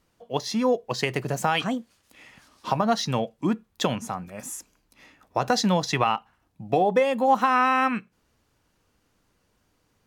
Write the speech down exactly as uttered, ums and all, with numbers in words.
推しを教えてください。はい、浜田市のうっちょんさんです。私の推しはボベご飯。